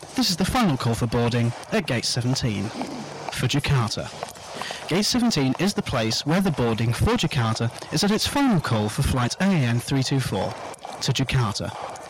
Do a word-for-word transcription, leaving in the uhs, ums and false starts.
This is the final call for boarding at Gate seventeen for Jakarta. Gate seventeen is the place where the boarding for Jakarta is at its final call for flight A A N three two four to Jakarta.